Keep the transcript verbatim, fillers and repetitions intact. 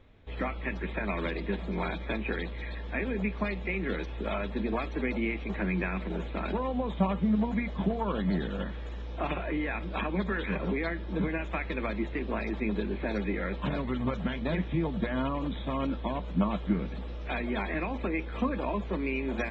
dropped ten percent already just in the last century. It would be quite dangerous. Uh, there'd be lots of radiation coming down from the sun. We're almost talking the movie Core here. Uh, yeah. However, we aren't. We're not talking about destabilizing the, the center of the Earth. I know, but magnetic field down, sun up, not good. Uh, yeah, and also it could also mean that